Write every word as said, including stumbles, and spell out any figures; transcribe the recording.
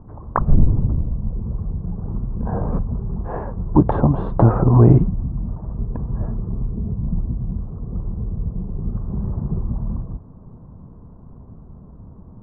put some stuff away.